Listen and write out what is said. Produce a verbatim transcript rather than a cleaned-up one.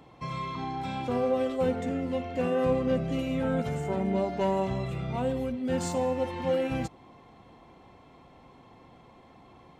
Though I like to look down at the earth from above, I would miss all the places